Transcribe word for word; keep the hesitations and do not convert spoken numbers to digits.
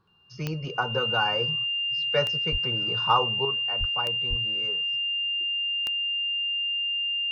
See the other guy, specifically how good at fighting he is.